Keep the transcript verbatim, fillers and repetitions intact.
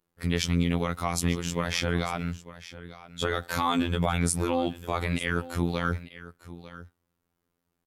conditioning unit what it cost me, which is what I should have gotten. So I got conned into buying this little fucking air cooler.